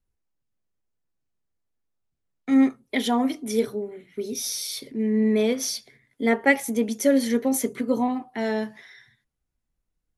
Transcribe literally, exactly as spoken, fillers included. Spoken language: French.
Mmh, j'ai envie de dire oui, mais l'impact des Beatles, je pense, est plus grand, heu